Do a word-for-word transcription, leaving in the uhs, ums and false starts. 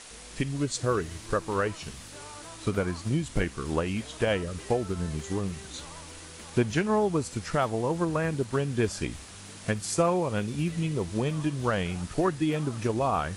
Tenuous hurry of preparation, so that his newspaper lay each day unfolded in his rooms. The general was to travel overland to Brindisi, and so on an evening of wind and rain toward the end of July,